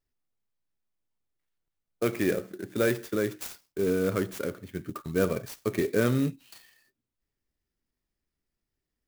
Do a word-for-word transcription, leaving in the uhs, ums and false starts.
Okay, ja, vielleicht, vielleicht äh, habe ich das einfach nicht mitbekommen, wer weiß. Okay, ähm,